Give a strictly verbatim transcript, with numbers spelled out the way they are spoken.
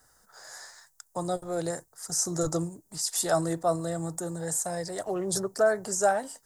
Ona böyle fısıldadım hiçbir şey anlayıp anlayamadığını vesaire. Ya, oyunculuklar güzel.